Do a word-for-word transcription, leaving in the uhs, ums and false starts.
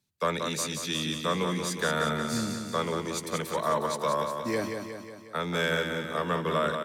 done E C G, done all these scans, done all this twenty-four hour stuff. Yeah. And then I remember like